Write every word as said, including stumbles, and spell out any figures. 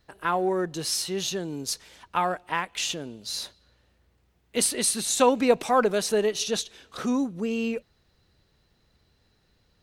our decisions, our actions. It's, it's to so be a part of us that it's just who we